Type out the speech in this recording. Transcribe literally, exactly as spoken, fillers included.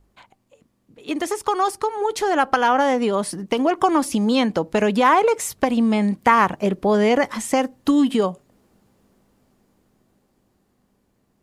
Y entonces conozco mucho de la palabra de Dios, tengo el conocimiento, pero ya el experimentar, el poder hacer tuyo